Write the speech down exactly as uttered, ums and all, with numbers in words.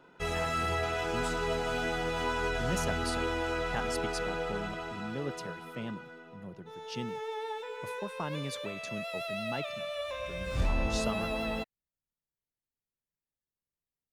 In this episode, Patton speaks about growing up in a military family in Northern Virginia before finding his way to an open mic night during the college summer.